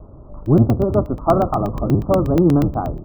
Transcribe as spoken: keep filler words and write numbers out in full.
وانت تقدر تتحرك على الخريطة زي ما انت عايز.